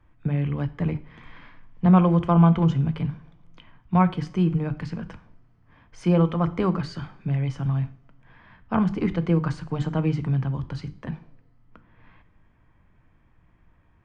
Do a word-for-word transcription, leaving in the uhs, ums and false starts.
Mary luetteli. Nämä luvut varmaan tunsimmekin. Mark ja Steve nyökkäsivät. Sielut ovat tiukassa, Mary sanoi. Varmasti yhtä tiukassa kuin sata viisikymmentä vuotta sitten.